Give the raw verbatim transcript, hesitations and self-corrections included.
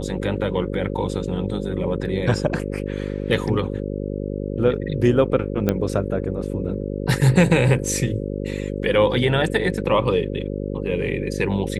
nos encanta golpear cosas, ¿no? Entonces la batería es, te juro. Lo- dilo, pero no en voz alta que nos fundan. Sí. Pero, oye, no, este, este trabajo de, de, o sea, de, de ser músico.